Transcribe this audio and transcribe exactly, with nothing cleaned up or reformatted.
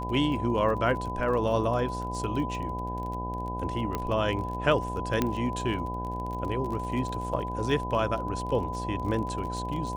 We who are about to peril our lives salute you. And he replying, Health attend you too. And they all refused to fight, as if by that response he had meant to excuse